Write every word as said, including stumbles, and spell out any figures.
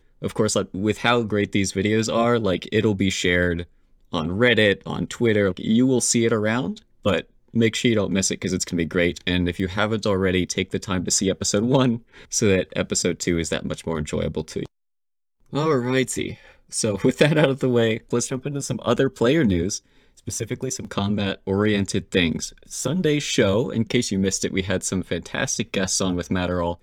Of course, like, with how great these videos are, like, it'll be shared on Reddit, on Twitter. You will see it around, but make sure you don't miss it because it's going to be great. And if you haven't already, take the time to see episode one so that episode two is that much more enjoyable too. Alrighty. So with that out of the way, let's jump into some other player news, specifically some combat-oriented things. Sunday's show, in case you missed it, we had some fantastic guests on with Matterall.